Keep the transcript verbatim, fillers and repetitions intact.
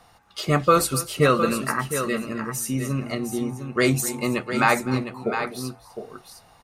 Campos was killed in an accident in the season-ending race in Magny Cours.